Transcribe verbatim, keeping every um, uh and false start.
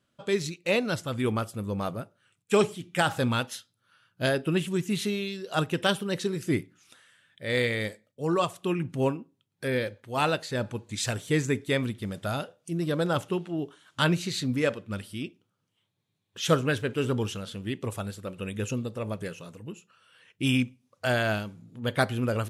παίζει ένα στα δύο μάτς την εβδομάδα και όχι κάθε μάτς, ε, τον έχει βοηθήσει αρκετά στο να εξελιχθεί. Ε, όλο αυτό λοιπόν ε, που άλλαξε από τις αρχές Δεκέμβρη και μετά είναι για μένα αυτό που αν είχε συμβεί από την αρχή, σε ορισμένες περιπτώσεις δεν μπορούσε να συμβεί, προφανέστατα με τον Ίγκασον, ήταν τραυματίας ο άνθρωπος, ή ε, με κάποιες μεταγραφές